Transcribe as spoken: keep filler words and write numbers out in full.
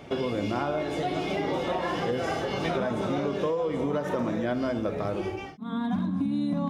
De nada, es tranquilo todo y dura hasta mañana en la tarde.